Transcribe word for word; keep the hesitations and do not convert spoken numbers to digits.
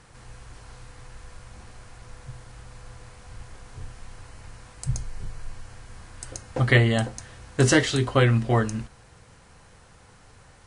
Okay, yeah, that's actually quite important.